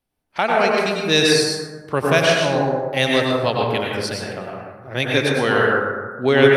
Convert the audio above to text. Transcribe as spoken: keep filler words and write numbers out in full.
how do I keep this professional and let the public in at the same time? I think that's where where